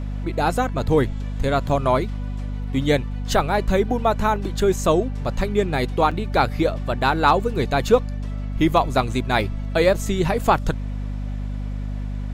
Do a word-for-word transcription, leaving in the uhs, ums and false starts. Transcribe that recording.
bị đá rát mà thôi, Therathon nói. Tuy nhiên, chẳng ai thấy Bumathan bị chơi xấu mà thanh niên này toàn đi cà khịa và đá láo với người ta trước. Hy vọng rằng dịp này, a ép xê hãy phạt thật